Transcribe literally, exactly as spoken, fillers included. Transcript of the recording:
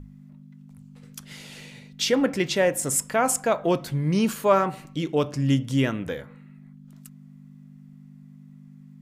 Чем отличается сказка от мифа и от легенды?